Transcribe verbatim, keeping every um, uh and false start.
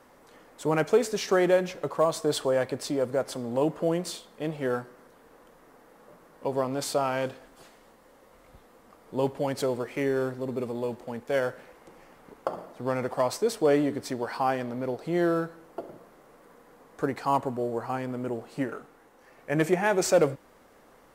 So when I place the straight edge across this way, I can see I've got some low points in here. Over on this side, low points over here, a little bit of a low point there. To run it across this way, you can see we're high in the middle here. Pretty comparable, we're high in the middle here. And if you have a set of